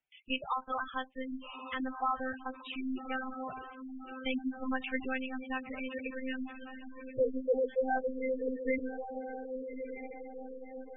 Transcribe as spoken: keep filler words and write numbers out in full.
He's also a husband and the father of two young boys. Thank you so much for joining us, Doctor Andrew Abraham. Thank you so much for having me.